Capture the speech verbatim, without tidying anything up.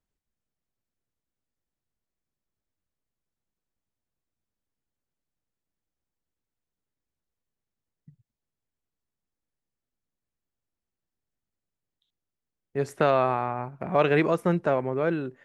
يا اسطى، حوار غريب اصلا انت موضوع ال...